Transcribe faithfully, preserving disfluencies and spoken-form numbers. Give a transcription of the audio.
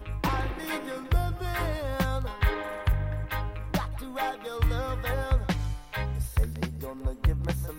I need your loving. Got to have your loving. You say you're gonna give me some